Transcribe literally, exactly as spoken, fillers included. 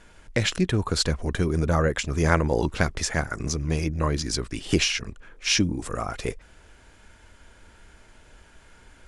Ashley took a step or two in the direction of the animal, who clapped his hands and made noises of the hish and shoo variety.